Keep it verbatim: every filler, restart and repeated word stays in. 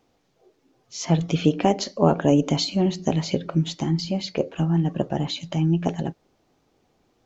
Certificats o acreditacions de les circumstàncies que proven la preparació tècnica de la prova.